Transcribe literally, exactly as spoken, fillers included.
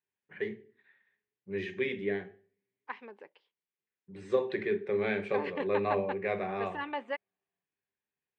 صحيح. مش بيض يعني. أحمد زكي. بالضبط كده، تمام شاطرة، الله ينوّر، جدعة بس آه. أحمد زكي